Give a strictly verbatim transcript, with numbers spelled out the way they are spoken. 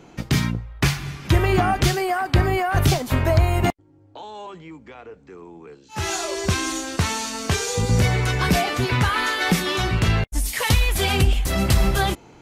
Give me your, give me your, give me your attention, baby. All you gotta do is everybody.